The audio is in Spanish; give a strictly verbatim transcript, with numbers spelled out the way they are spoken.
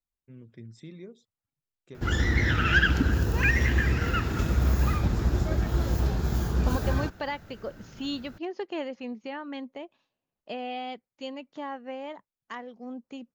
utensilios que los como que muy práctico. Sí, yo pienso que definitivamente eh, tiene que haber algún tipo